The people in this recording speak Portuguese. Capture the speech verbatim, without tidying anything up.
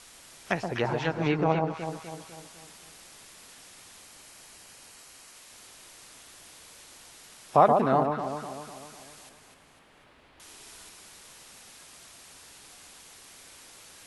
Essa guerra já teve. Claro que não.